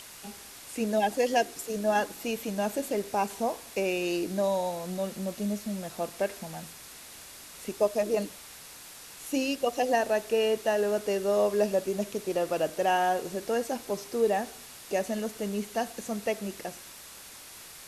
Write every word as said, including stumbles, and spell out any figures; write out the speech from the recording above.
Si no haces la, si no, ha- sí, si no haces el paso, eh, no, no, no tienes un mejor performance. Si coges bien, si coges la raqueta, luego te doblas, la tienes que tirar para atrás, o sea, todas esas posturas que hacen los tenistas son técnicas.